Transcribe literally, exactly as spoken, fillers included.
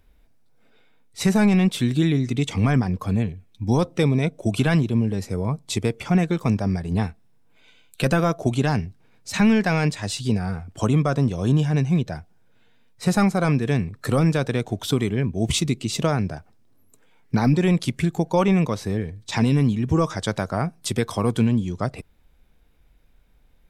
세상에는 즐길 일들이 정말 많거늘 무엇 때문에 고기란 이름을 내세워 집에 편액을 건단 말이냐. 게다가 고기란 상을 당한 자식이나 버림받은 여인이 하는 행위다. 세상 사람들은 그런 자들의 곡소리를 몹시 듣기 싫어한다. 남들은 기필코 꺼리는 것을 자네는 일부러 가져다가 집에 걸어두는 이유가 대...